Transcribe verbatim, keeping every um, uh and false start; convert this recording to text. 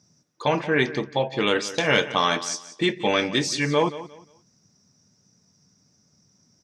Contrary to popular stereotypes, people in this remote